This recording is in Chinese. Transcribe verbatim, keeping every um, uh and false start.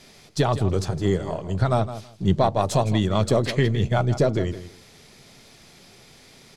家族的产业哦。你看到你爸爸创立，然后交给你啊，你交给你。